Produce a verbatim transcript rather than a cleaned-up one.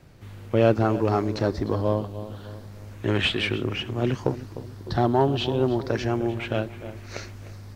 باید هم رو همین کتیبه ها نوشته شده باشه. ولی خب تمام شعر محتشم رو شاید